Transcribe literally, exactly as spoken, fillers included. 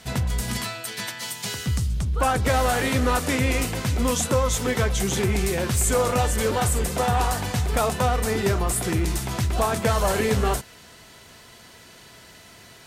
Поговорим на «ты», ну что ж мы как чужие, все развела судьба, коварные мосты. Поговорим на